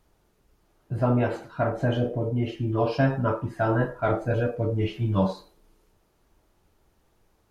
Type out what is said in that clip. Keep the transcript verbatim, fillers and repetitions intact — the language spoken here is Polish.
Zamiast "harcerze podnieśli nosze" napisane "harcerze podnieśli nos".